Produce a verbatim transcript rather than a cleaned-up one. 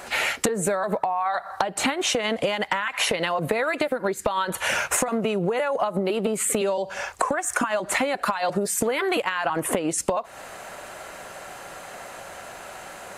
deserve our attention and action. Now, a very different response from the widow of Navy SEAL Chris Kyle, Taya Kyle, who slammed the ad on Facebook.